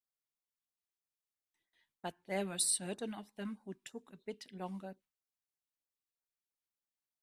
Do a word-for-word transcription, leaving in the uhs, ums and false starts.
But there were certain of them who took a bit longer.